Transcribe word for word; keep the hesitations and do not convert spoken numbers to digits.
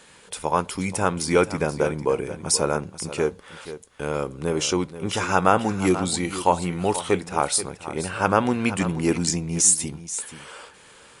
اتفاقا توییت هم زیاد دیدم در این باره، مثلا اینکه نوشته بود اینکه هممون یه روزی خواهیم مرد خیلی ترسناکه، یعنی هممون میدونیم یه روزی نیستیم.